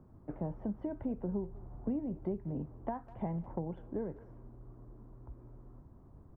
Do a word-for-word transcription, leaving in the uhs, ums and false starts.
Because sincere people who really dig me, that can quote lyrics.